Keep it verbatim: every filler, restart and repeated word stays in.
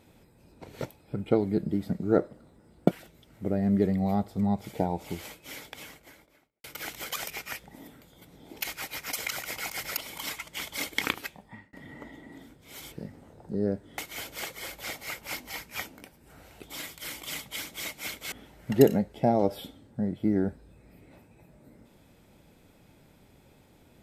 Having trouble getting decent grip, but I am getting lots and lots of calluses. Okay, yeah. I'm getting a callus right here.